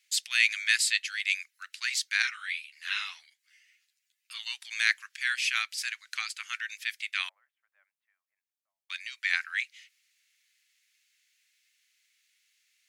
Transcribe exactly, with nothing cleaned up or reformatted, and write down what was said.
displaying a message reading, "Replace battery now." A local Mac repair shop said it would cost one hundred fifty dollars for them to install a new battery